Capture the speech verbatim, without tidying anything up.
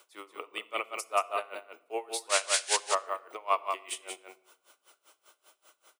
to elite benefits dot net forward slash scorecard, no obligation.